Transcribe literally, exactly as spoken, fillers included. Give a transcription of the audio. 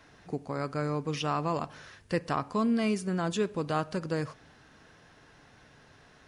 koja ga je obožavala, te tako ne iznenađuje podatak da je